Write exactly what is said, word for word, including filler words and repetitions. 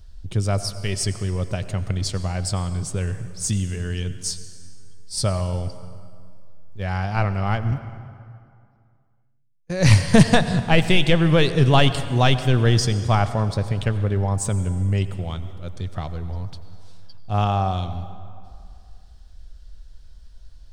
because that's basically what that company survives on, is their Z variants. So, yeah, I don't know. I'm. I think everybody like like their racing platforms. I think everybody wants them to make one, but they probably won't. Um,